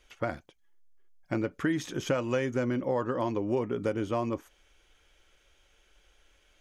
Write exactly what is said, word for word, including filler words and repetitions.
fat. And the priest shall lay them in order on the wood that is on the